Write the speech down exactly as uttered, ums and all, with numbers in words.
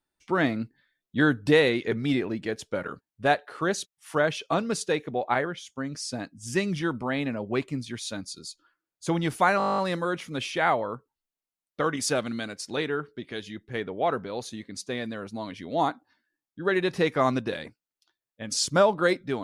spring, your day immediately gets better. That crisp, fresh, unmistakable Irish Spring scent zings your brain and awakens your senses. So when you finally emerge from the shower thirty-seven minutes later, because you pay the water bill so you can stay in there as long as you want, you're ready to take on the day and smell great doing it.